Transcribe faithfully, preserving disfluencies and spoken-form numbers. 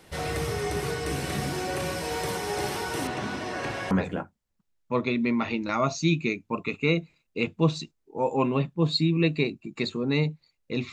Mezcla. Porque me imaginaba así, que, porque es que es posible, o, o no es posible que, que, que suene el